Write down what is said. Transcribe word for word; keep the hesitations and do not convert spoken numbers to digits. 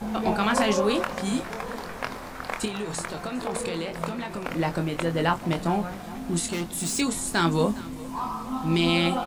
On commence à jouer, puis t'es lousse. T'as comme ton squelette, comme la, com la comédie de l'art, mettons, où ce que tu sais où tu t'en vas, mais